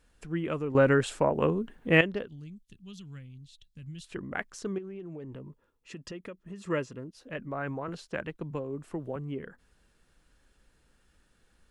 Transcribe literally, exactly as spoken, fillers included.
Three other letters followed, and at length it was arranged that Mister Maximilian Wyndham should take up his residence at my monastic abode for one year.